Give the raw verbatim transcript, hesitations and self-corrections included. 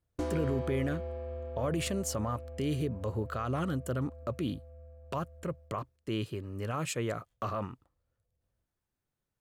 चित्ररूपेण audition समाप्तेः बहुकालानन्तरम् अपि पात्रप्राप्तेः निराशया अहं